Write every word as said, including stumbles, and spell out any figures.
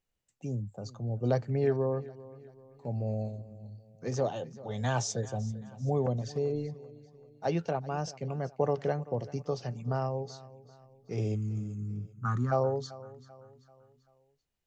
distintas, como Black Mirror, como... Esa, eh, buenaza, esa, muy buena serie. Hay otra más que no me acuerdo, que eran cortitos animados, eh, variados.